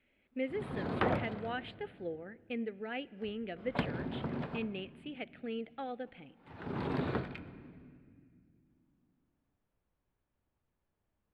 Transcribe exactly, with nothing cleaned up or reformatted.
Missus Simpson had washed the floor in the right wing of the church, and Nancy had cleaned all the paint.